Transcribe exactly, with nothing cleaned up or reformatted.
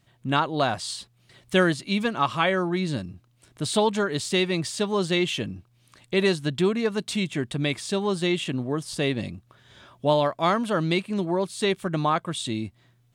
not less. There is even a higher reason. The soldier is saving civilization. It is the duty of the teacher to make civilization worth saving. While our arms are making the world safe for democracy,